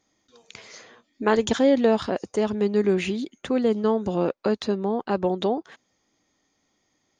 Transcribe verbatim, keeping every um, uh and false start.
Malgré leur terminologie, tous les nombres hautement abondants